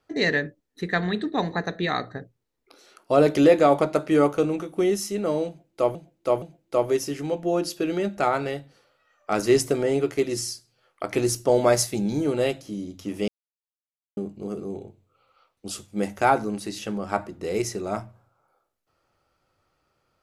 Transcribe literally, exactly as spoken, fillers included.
Madeira. Fica muito bom com a tapioca. Olha que legal, com a tapioca eu nunca conheci, não. Tal, tal, talvez seja uma boa de experimentar, né? Às vezes também com aqueles, aqueles pão mais fininho, né? Que, que vem no, no- no- no supermercado, não sei se chama Rapidez, sei lá.